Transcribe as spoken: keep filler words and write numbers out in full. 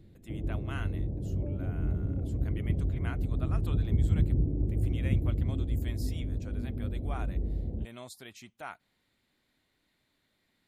attività umane sul, sul cambiamento climatico, dall'altro delle misure che definirei in qualche modo difensive, cioè ad esempio adeguare le nostre città